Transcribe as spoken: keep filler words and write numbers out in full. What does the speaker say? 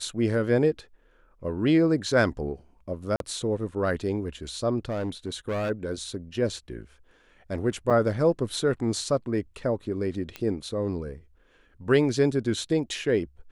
we have in it a real example of that sort of writing which is sometimes described as suggestive, and which, by the help of certain subtly calculated hints only, brings into distinct shape